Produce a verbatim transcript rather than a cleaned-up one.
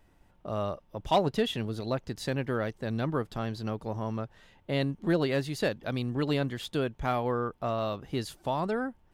uh, a politician, was elected senator a, a number of times in Oklahoma, and really, as you said, I mean, really understood power. Uh, his father